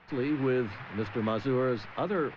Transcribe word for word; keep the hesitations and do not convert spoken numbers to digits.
with Mister Mazur's other